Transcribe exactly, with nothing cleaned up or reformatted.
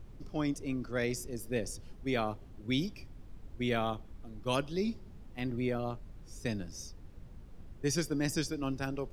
point in grace is this: we are weak, we are ungodly, and we are sinners. This is the message that Nontando